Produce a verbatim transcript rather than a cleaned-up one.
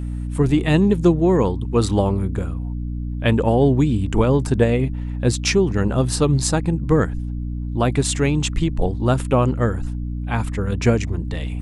For the end of the world was long ago, and all we dwell today as children of some second birth, like a strange people left on earth after a judgment day.